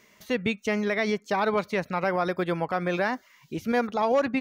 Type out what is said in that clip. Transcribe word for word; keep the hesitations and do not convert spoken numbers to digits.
से big change लगा, ये चार वर्षीय स्नातक वाले को जो मौका मिल रहा है, इसमें मतलब और भी